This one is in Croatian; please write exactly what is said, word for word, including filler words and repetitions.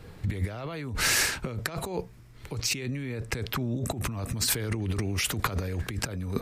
izbjegavaju. Kako ocjenjujete tu ukupnu atmosferu u društvu kada je u pitanju